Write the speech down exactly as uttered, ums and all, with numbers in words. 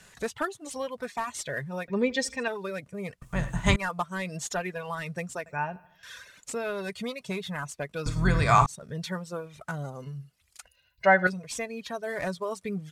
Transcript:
this person's a little bit faster. Like, let me just kind of like you know, hang out behind and study their line, things like that. So the communication aspect was really awesome in terms of um, drivers understanding each other, as well as being